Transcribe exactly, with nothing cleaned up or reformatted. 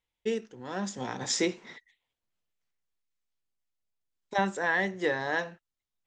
Itu Mas, mana sih? Sans aja.